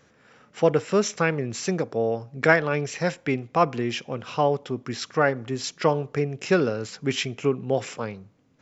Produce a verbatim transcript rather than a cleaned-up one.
For the first time in Singapore, guidelines have been published on how to prescribe these strong painkillers which include morphine